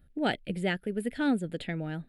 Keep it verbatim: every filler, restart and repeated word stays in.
What exactly was the cause of the turmoil?